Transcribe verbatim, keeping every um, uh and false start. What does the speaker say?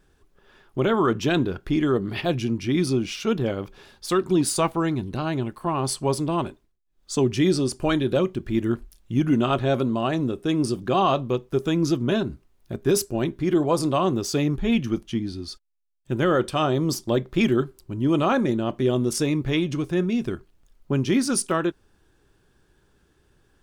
Whatever agenda Peter imagined Jesus should have, certainly suffering and dying on a cross wasn't on it. So Jesus pointed out to Peter, "You do not have in mind the things of God, but the things of men." At this point, Peter wasn't on the same page with Jesus. And there are times, like Peter, when you and I may not be on the same page with him either. When Jesus started